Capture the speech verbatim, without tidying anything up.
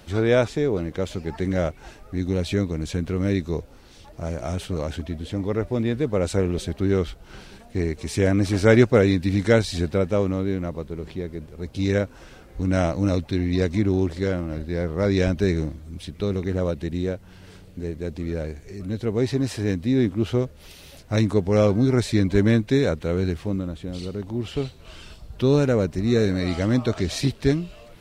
de A C E, o en el caso que tenga vinculación con el centro médico a, a, su, a su institución correspondiente, para hacer los estudios que, que sean necesarios para identificar si se trata o no de una patología que requiera una, una autoridad quirúrgica, una autoridad radiante, todo lo que es la batería de, de actividades. Nuestro país en ese sentido incluso ha incorporado muy recientemente, a través del Fondo Nacional de Recursos, toda la batería de medicamentos que existen